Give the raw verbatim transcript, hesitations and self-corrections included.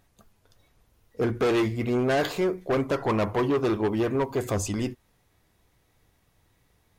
El peregrinaje cuenta con apoyo del gobierno que facilita